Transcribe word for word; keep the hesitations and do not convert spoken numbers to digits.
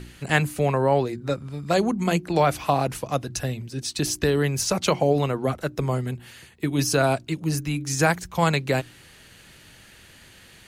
and Fornaroli, they would make life hard for other teams. It's just they're in such a hole and a rut at the moment. It was uh, it was the exact kind of game